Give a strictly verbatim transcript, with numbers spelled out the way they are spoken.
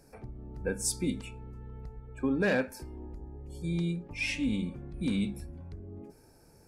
Let's speak. To let he, she eat